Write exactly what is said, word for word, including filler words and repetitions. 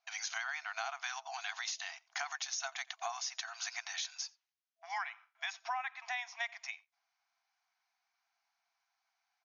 Savings variant are not available in every state. Coverage is subject to policy terms and conditions. Warning, this product contains nicotine.